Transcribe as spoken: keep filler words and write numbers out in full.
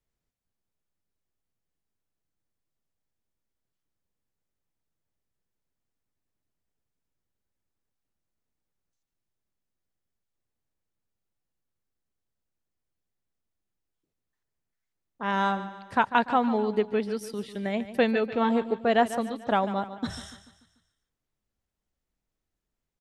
Ah, ca- acalmou depois do susto, né? Foi meio que uma recuperação do trauma.